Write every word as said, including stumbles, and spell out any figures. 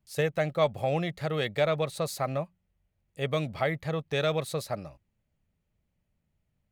ସେ ତାଙ୍କ ଭଉଣୀଠାରୁ ଏଗାର ବର୍ଷ ସାନ ଏବଂ ଭାଇଠାରୁ ତେର ବର୍ଷ ସାନ ।